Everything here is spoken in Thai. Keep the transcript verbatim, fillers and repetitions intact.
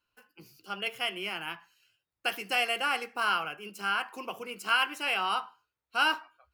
ทำได้แค่นี้อะนะตัดสินใจอะไรได้หรือเปล่าล่ะอินชาร์จคุณบอกคุณอินชาร์จไม่ใช่เหรอฮะ